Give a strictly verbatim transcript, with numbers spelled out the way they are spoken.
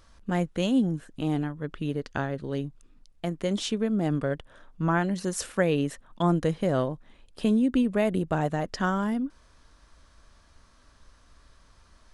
"My things," Anna repeated idly, and then she remembered Marner's phrase on the hill, "Can you be ready by that time?"